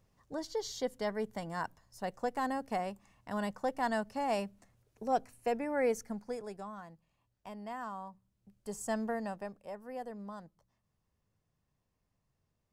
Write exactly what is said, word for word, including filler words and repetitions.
Let's just shift everything up. So I click on OK, and when I click on OK, look, February is completely gone. And now December, November, every other month